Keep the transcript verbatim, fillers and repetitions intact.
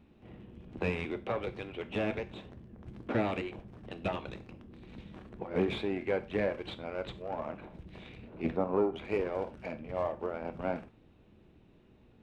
The Republicans are Javits, Prouty, and Dominic. Well, you see, you got Javits, now that's one. He's gonna lose Hill and Yarborough and Rand.